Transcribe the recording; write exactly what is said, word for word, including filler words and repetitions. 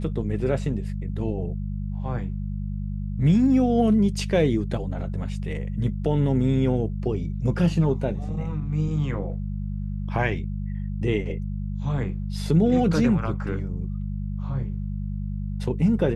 ちょっと珍しいんですけど、はい。民謡に近い歌を習ってまして、日本の民謡っぽい昔の歌ですね。あー民謡。はい。で、はい。相撲演歌で人もな句っていく。う、はい。そう、演歌